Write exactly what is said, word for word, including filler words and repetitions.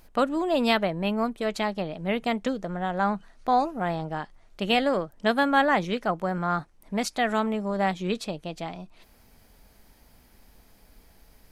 ဗုဒ္ဓဟူးနေ့ညဘက်မိန့်ခွန်းပြောကြားခဲ့တဲ့အမေရိကန်ဒုသမ္မတလောင်း Paul Ryan ကတကယ်လို့နိုဝင်ဘာလရွေးကောက်ပွဲမှာမစ္စတာ Romney ကိုသာရွေးချယ်ခဲ့ကြရင်